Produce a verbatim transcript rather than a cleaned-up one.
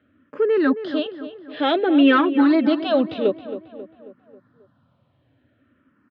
খুনি লক্ষ্মী হাম মিয়াও বলে ডেকে উঠল।